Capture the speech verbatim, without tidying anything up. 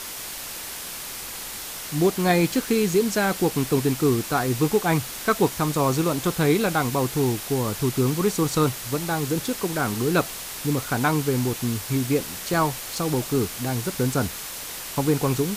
Một ngày trước khi diễn ra cuộc tổng tuyển cử tại Vương quốc Anh, các cuộc thăm dò dư luận cho thấy là đảng bảo thủ của Thủ tướng Boris Johnson vẫn đang dẫn trước công đảng đối lập, nhưng mà khả năng về một nghị viện treo sau bầu cử đang rất lớn dần. Phóng viên Quang Dũng